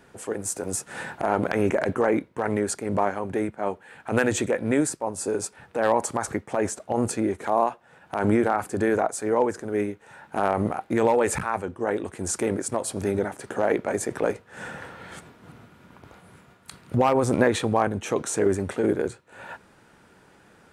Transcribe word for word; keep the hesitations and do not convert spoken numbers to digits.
for instance, um, and you get a great brand new scheme by Home Depot. And then as you get new sponsors, they're automatically placed onto your car. Um, you don't have to do that, so you're always going to be, um, you'll always have a great looking scheme. It's not something you're going to have to create, basically. Why wasn't Nationwide and Truck Series included?